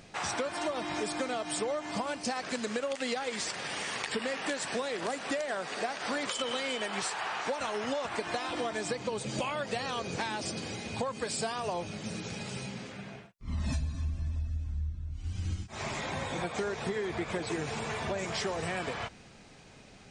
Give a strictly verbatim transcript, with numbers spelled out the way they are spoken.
Stützle is going to absorb contact in the middle of the ice to make this play. Right there, that creates the lane, and you, what a look at that one as it goes far down past Korpisalo. In the third period because you're playing shorthanded.